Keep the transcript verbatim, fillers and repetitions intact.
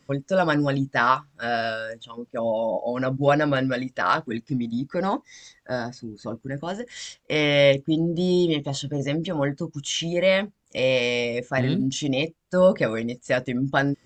molto la manualità, eh, diciamo che ho, ho una buona manualità, quel che mi dicono, eh, su, su alcune cose, e quindi mi piace per esempio molto cucire e fare Mm? l'uncinetto che avevo iniziato in pandemia